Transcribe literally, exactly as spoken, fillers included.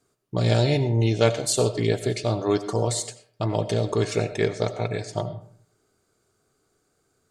Mae angen i ni ddadansoddi effeithlonrwydd cost a model gweithredu'r ddarpariaeth hon